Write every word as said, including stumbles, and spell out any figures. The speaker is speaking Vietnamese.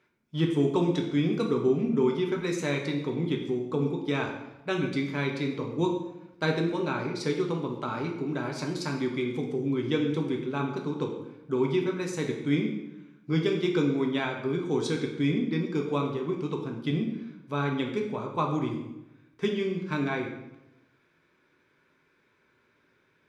Dịch vụ công trực tuyến cấp độ bốn đổi giấy phép lái xe trên cổng dịch vụ công quốc gia đang được triển khai trên toàn quốc. Tại tỉnh Quảng Ngãi, Sở Giao thông Vận tải cũng đã sẵn sàng điều kiện phục vụ người dân trong việc làm các thủ tục đổi giấy phép lái xe trực tuyến. Người dân chỉ cần ngồi nhà gửi hồ sơ trực tuyến đến cơ quan giải quyết thủ tục hành chính và nhận kết quả qua bưu điện. Thế nhưng hàng ngày,